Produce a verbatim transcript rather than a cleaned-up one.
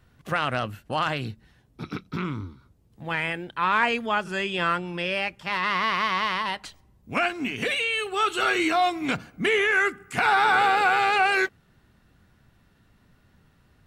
proud of. Why? When I was a young meerkat. When he was a young meerkat.